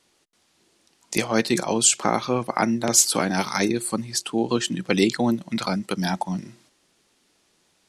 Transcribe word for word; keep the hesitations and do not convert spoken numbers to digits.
Die heutige Aussprache war Anlass zu einer Reihe von historischen Überlegungen und Randbemerkungen.